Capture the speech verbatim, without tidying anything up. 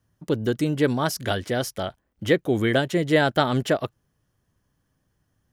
पद्दतीन जें मास्क घालचें आसता, जें कोविडाचें जें आतां आमच्या अ